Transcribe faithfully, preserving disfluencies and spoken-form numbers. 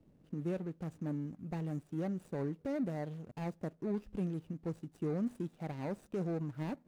wird, dass man balancieren sollte, der aus der ursprünglichen Position sich herausgehoben hat